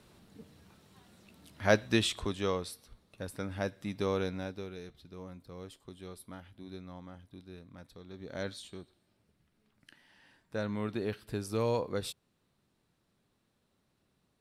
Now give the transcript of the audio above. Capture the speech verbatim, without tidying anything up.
حدش کجاست که اصلا حدی داره نداره، ابتدا و انتهاش کجاست، محدود نامحدوده، مطالبی عرض شد. در مورد اقتضا و